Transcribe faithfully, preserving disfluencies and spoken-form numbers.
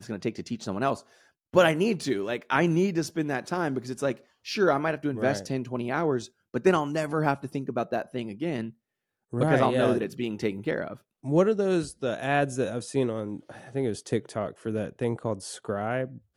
it's going to take to teach someone else, but I need to, like, I need to spend that time because it's like, sure, I might have to invest right. ten, twenty hours, but then I'll never have to think about that thing again because right, I'll yeah. know that it's being taken care of. What are those, the ads that I've seen on, I think it was TikTok for that thing called Scribe?